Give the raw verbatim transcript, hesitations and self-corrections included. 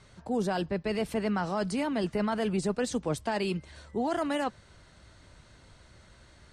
Acusa el P P de fer demagògia amb el tema del visor pressupostari. Hugo Romero